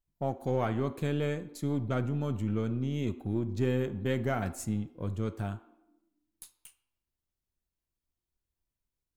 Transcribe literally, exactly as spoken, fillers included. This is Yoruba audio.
Ọkọ̀ ayọ́kẹ́lẹ́ tí ó gbajúmọ̀ jùlọ ní Èkó jẹ́ Berger àti Ọjọ́ta.